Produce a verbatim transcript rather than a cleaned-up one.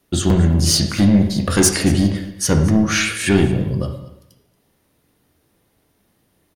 Besoin d'une discipline qui prescrivit sa bouche furibonde.